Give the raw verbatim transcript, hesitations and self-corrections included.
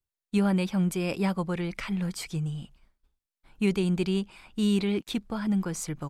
요한의 형제 야고보를 칼로 죽이니 유대인들이 이 일을 기뻐하는 것을 보고